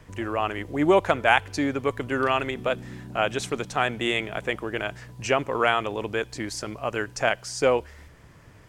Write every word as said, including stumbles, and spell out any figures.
Deuteronomy. We will come back to the book of Deuteronomy, but uh, just for the time being, I think we're going to jump around a little bit to some other texts. So